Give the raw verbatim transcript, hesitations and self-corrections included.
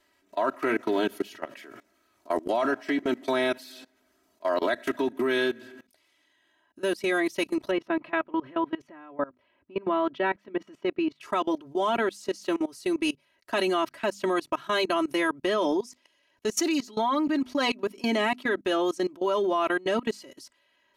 our critical infrastructure, our water treatment plants, our electrical grid. Those hearings taking place on Capitol Hill this hour. Meanwhile, Jackson, Mississippi's troubled water system will soon be cutting off customers behind on their bills. The city's long been plagued with inaccurate bills and boil water notices.